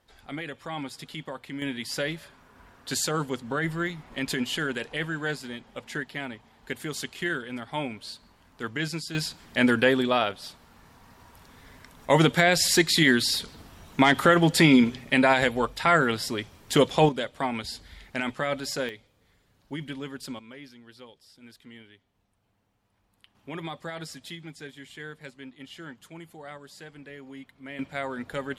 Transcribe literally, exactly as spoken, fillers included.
I made a promise to keep our community safe, to serve with bravery, and to ensure that every resident of Trigg County could feel secure in their homes, their businesses, and their daily lives. Over the past six years, my incredible team and I have worked tirelessly to uphold that promise, and I'm proud to say we've delivered some amazing results in this community. One of my proudest achievements as your sheriff has been ensuring twenty-four hour, seven day a week manpower and coverage